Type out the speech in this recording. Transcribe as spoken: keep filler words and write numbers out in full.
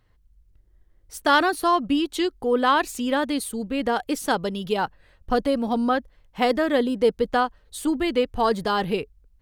सतारां सौ बीह् च कोलार सीरा दे सूबे दा हिस्सा बनी गेआ, फतेह मुहम्मद, हैदर अली दे पिता, सूबे दे फौजदार हे।